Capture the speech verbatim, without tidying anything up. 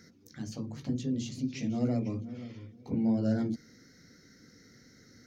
اصلا گفتن چرا نشستین کنار با مادرم